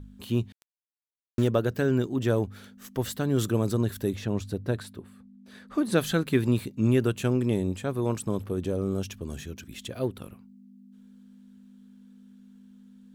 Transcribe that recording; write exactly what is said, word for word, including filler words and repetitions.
niebagatelny udział w powstaniu zgromadzonych w tej książce tekstów. Choć za wszelkie w nich niedociągnięcia wyłączną odpowiedzialność ponosi oczywiście autor.